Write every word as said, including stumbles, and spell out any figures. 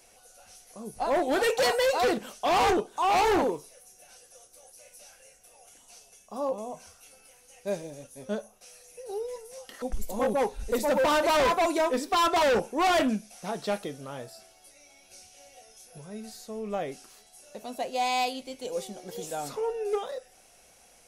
Oh, oh, will they get naked? Oh, oh, oh, oh, it's the five oh, it's the five oh, yo, it's five oh, run! That jacket's nice. Why is he so like? Everyone's like, yeah, you did it. Or she's not looking down. So nice.